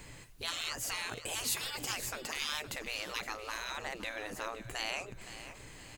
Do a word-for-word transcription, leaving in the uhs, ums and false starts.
Yeah, so he's trying to take some time to be like alone and doing his own thing.